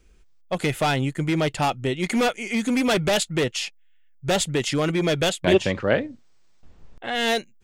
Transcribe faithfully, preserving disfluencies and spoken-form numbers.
Okay, fine. You can be my top bitch. You can you can be my best bitch. Best bitch. You want to be my best bitch? I think, right? And